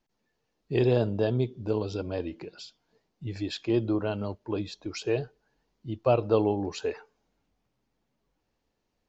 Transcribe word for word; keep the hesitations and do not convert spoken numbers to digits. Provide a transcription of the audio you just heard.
Era endèmic de les Amèriques i visqué durant el Plistocè i part de l'Holocè.